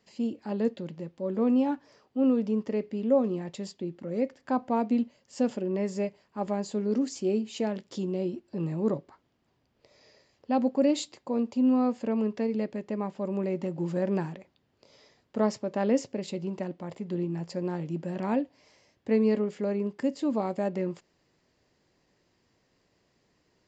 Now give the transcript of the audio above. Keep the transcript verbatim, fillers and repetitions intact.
fi alături de Polonia unul dintre pilonii acestui proiect capabil să frâneze avansul Rusiei și al Chinei în Europa. La București continuă frământările pe tema formulei de guvernare. Proaspăt ales președinte al Partidului Național Liberal, premierul Florin Câțu va avea de